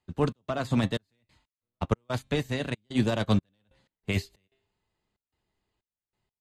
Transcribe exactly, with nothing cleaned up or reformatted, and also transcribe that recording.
el puerto para someterse a pruebas P C R y ayudar a contener este